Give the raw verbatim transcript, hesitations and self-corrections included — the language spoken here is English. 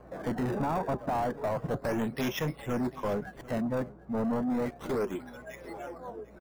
It is now a part of the presentation theory called Standard Monomial theory.